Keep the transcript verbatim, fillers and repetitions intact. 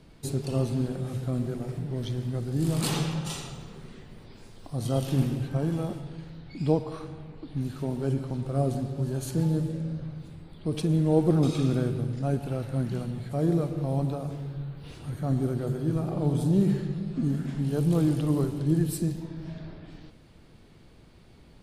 se praznuje Arkangela Božijeg Gavrila, a zatim Mihajla, dok njihovom velikom prazniku jesenjem to činimo obrnutim redom. Najprije Arkangela Mihajla, pa onda Arkangela Gavrila, a uz njih i u jednoj i u drugoj prilici